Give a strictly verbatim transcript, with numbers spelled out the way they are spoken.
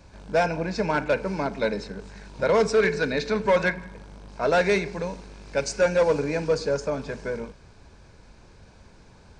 దాని గురించి మాట్లాడటం మాట్లాడేశాడు. తర్వాత sir it's a national project, అలాగే ఇప్పుడు ఖచ్చితంగా వాళ్ళు రీఎంబర్స్ చేస్తామని చెప్పారు.